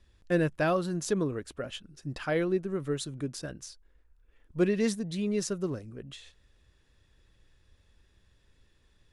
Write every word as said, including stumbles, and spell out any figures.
and a thousand similar expressions, entirely the reverse of good sense. But it is the genius of the language.